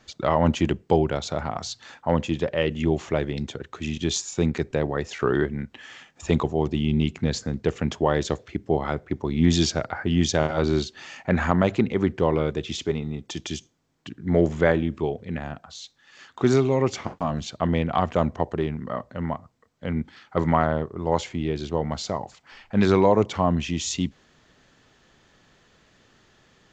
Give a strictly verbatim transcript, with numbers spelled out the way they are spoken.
I want you to build us a house. I want you to add your flavor into it, because you just think it their way through and think of all the uniqueness and the different ways of people, how people uses use houses, and how making every dollar that you spend in it to just more valuable in a house. Because a lot of times, I mean, I've done property in, in my and over my last few years as well myself, and there's a lot of times you see